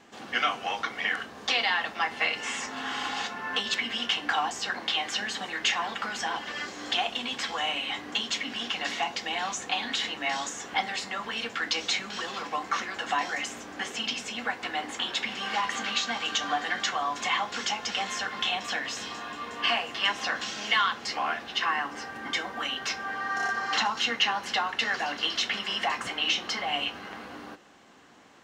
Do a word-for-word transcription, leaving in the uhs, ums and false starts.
You're not welcome here. Get out of my face. H P V can cause certain cancers when your child grows up. Get in its way. H P V can affect males and females, and there's no way to predict who will or won't clear the virus. The C D C recommends H P V vaccination at age eleven or twelve to help protect against certain cancers. Hey, cancer, not my child. Don't wait. Talk to your child's doctor about H P V vaccination today.